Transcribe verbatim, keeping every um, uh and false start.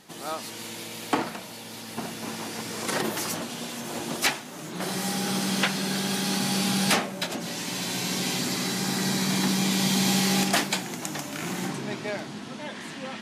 Well. Take care.